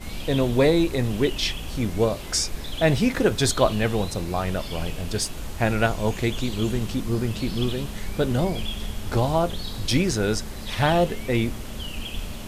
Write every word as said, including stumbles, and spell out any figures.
in a way in which he works. And he could have just gotten everyone to line up, right? And just handed out, okay, keep moving, keep moving, keep moving. But no, God, Jesus, had a